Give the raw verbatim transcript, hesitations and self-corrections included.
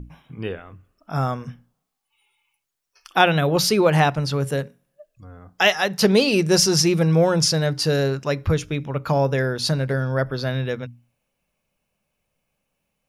Yeah. Um, I don't know. We'll see what happens with it. Yeah. I, I to me, this is even more incentive to like push people to call their senator and representative and